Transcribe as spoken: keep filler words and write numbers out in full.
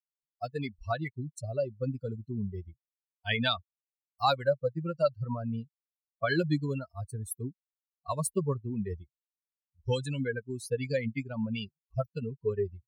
అతని భార్యకు చాలా ఇబ్బంది కలుగుతూ ఉండేది. అయినా ఆవిడ పతివ్రతా ధర్మాన్ని పళ్లబిగువన ఆచరిస్తూ అవస్థపడుతూ ఉండేది. భోజనం వేళకు సరిగా ఇంటికి రమ్మని భర్తను కోరేది.